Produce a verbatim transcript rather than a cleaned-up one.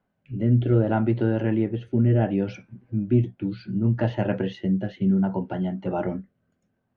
Dentro del ámbito de relieves funerarios, Virtus nunca se representa sin un acompañante varón.